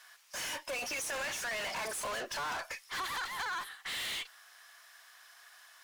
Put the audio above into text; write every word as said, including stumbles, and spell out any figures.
Thank you so much for an excellent talk.